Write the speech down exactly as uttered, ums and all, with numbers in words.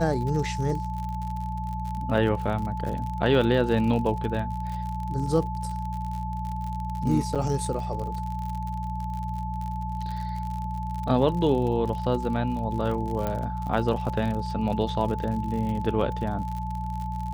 يمين وشمال. ايوه فاهمك. ايوه ايوه اللي هي زي النوبه وكده يعني. بالظبط. دي مم. صراحه نفسي اروحها برضه. انا برضو رحتها زمان والله وعايز اروحها تاني، بس الموضوع صعب تاني لي دلوقتي يعني.